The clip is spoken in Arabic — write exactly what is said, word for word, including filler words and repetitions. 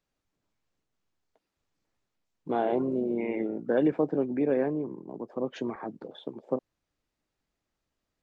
مع اني بقالي فترة كبيرة يعني ما بتفرجش مع حد اصلا، بتفرج